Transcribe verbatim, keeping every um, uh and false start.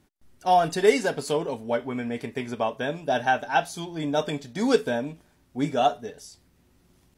On today's episode of White Women Making Things About Them that have absolutely nothing to do with them, we got this.